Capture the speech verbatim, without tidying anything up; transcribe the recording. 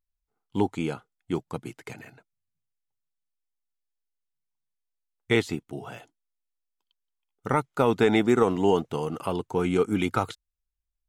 Lukija Jukka Pitkänen. Esipuhe. Rakkauteni Viron luontoon alkoi jo yli kaksi